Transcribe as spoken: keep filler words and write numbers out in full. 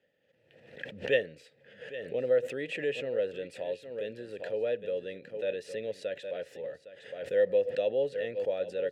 Bins. One of our three traditional residence halls, Bins is a co-ed building that is single-sex by floor. There are both doubles and quads that are